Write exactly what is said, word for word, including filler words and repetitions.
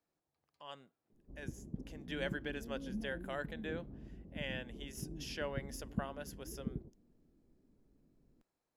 on as can do every bit as much as Derek Carr can do, and he's showing some promise with some